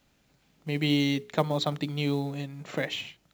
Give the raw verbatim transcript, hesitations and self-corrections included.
maybe come out something new and fresh